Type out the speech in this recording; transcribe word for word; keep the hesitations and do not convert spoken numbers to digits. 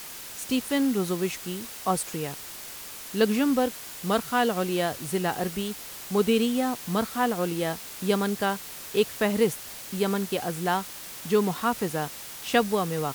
Stephen रोज़ोविशकी, Austria. Luxembourg मरख़ा अल-उलिया ज़िला अरबी मुदीरिया मरख़ा अल-उलिया Yemen का एक फ़हरिस्त यमन के अज़ला जो मुहाफ़िज़ा शब्वा में वाक़